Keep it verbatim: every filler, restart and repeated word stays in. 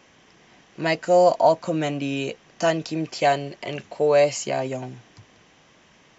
Michael Olcomendy Tan Kim Tian and Koeh Sia Yong